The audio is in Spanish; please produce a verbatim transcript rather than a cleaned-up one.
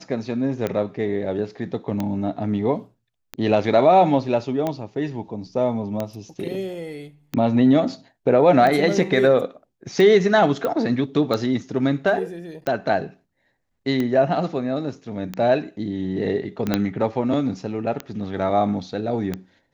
canciones de rap que había escrito con un amigo y las grabábamos y las subíamos a Facebook cuando estábamos más, Ok. este, más niños. Pero bueno, ahí, ahí Encima de se un beat. quedó. Sí, sí, nada, buscamos en YouTube así, Sí, instrumental, sí, sí. tal, tal. Y ya nada más poníamos el instrumental y eh, con el micrófono en el celular, pues nos grabábamos el audio.